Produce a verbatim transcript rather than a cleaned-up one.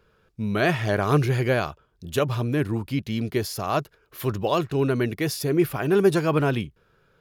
میں حیران رہ گیا جب ہم نے روکی ٹیم کے ساتھ فٹ بال ٹورنامنٹ کے سیمی فائنل میں جگہ بنا لی۔